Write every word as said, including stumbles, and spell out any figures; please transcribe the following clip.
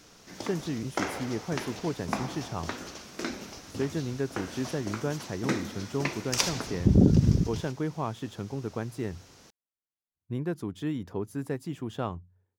甚至允许企业快速扩展新市场。随着您的组织在云端采用旅程中不断向前，妥善规划是成功的关键。您的组织已投资在技术上，